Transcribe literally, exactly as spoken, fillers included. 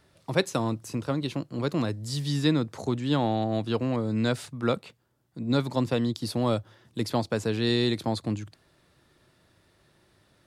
En fait, c'est, un, c'est une très bonne question. En fait, on a divisé notre produit en environ euh, neuf blocs, neuf grandes familles qui sont euh, l'expérience passager, l'expérience conducteur.